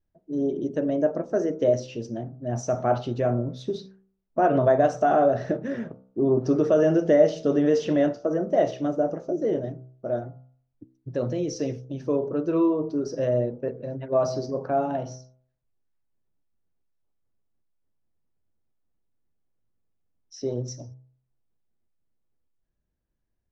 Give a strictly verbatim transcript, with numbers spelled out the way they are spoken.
E, e também dá para fazer testes, né? Nessa parte de anúncios. Claro, não vai gastar o, tudo fazendo teste, todo investimento fazendo teste, mas dá para fazer, né? Pra... Então tem isso, in- infoprodutos, é, pe- é, negócios locais. Sim, sim.